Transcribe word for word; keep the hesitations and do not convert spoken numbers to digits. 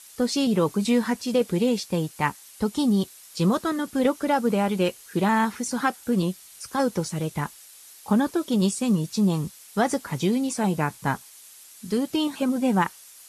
年ろくじゅうはちでプレーしていた時に地元のプロクラブであるデ・フラーフスハップにスカウトされた。この時にせんいちねん、わずかじゅうにさいだった。ドゥーティンヘムでは